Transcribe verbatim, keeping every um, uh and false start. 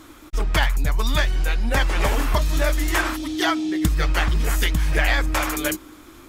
So back, never let nothing happen. Only fucking heavy hitters with young niggas got back and you think the ass nothing let me.